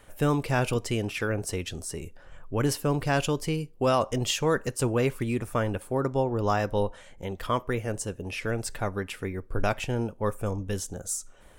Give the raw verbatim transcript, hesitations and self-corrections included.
Film Casualty Insurance Agency. What is Film Casualty? Well, in short, it's a way for you to find affordable, reliable, and comprehensive insurance coverage for your production or film business.